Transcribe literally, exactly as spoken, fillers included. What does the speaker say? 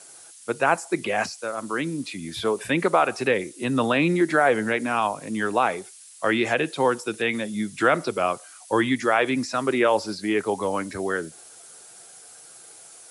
But that's the guest that I'm bringing to you. So think about it today. In the lane you're driving right now in your life, are you headed towards the thing that you've dreamt about, or are you driving somebody else's vehicle going to where